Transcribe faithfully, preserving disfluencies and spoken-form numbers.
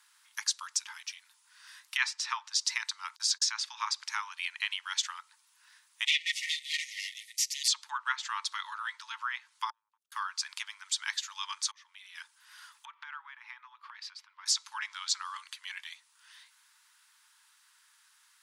experts at hygiene. Guests' health is tantamount to successful hospitality in any restaurant. And you can still support restaurants by ordering delivery, buying cards, and giving them some extra love on social media. What better way to handle a crisis than by supporting those in our own community?